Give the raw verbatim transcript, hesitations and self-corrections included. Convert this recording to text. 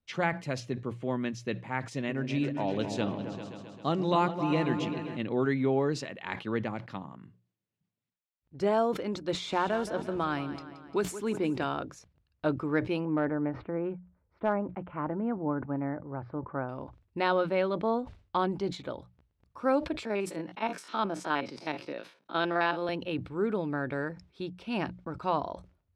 track-tested performance that packs an energy all its own. Unlock the energy and order yours at Acura dot com. Delve into the shadows of the mind with Sleeping Dogs, a gripping murder mystery starring Academy Award winner Russell Crowe. Now available on digital. Crowe portrays an ex-homicide detective unraveling a brutal murder he can't recall.